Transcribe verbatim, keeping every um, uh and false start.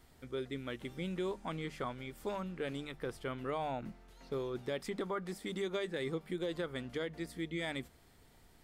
enable the multi-window on your Xiaomi phone running a custom ROM. So that's it about this video guys. I hope you guys have enjoyed this video, and if